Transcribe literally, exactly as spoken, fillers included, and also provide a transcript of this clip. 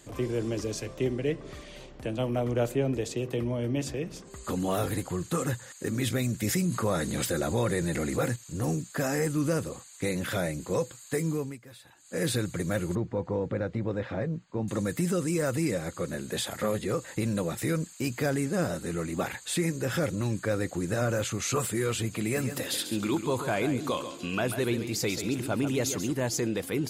A partir del mes de septiembre tendrá una duración de siete a nueve meses. Como agricultor, en mis veinticinco años de labor en el olivar, nunca he dudado que en Jaén Coop tengo mi casa. Es el primer grupo cooperativo de Jaén comprometido día a día con el desarrollo, innovación y calidad del olivar, sin dejar nunca de cuidar a sus socios y clientes. Grupo Jaén Coop, más de veintiséis mil familias unidas en defensa